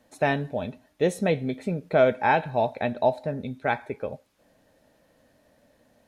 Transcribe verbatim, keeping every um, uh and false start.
standpoint, this made mixing code ad hoc and often impractical.